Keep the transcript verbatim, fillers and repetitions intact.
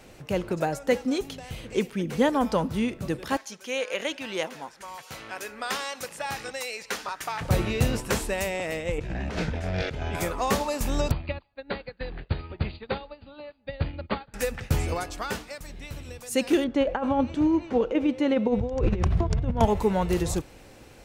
Quelques bases techniques et puis bien entendu de pratiquer régulièrement. Sécurité avant tout, pour éviter les bobos, il est fortement recommandé de se